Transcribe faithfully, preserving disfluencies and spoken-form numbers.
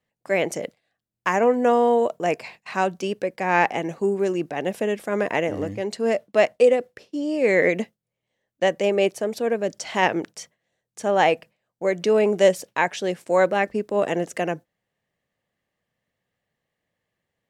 Granted, I don't know like how deep it got and who really benefited from it. I didn't mm-hmm. look into it, but it appeared that they made some sort of attempt to like, we're doing this actually for Black people and it's going to